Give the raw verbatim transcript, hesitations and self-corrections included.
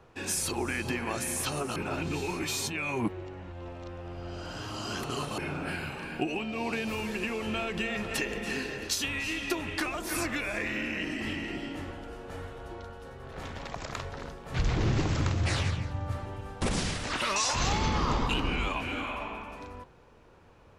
それではさらなの失う。己の身を嘆いて塵と化すがいい。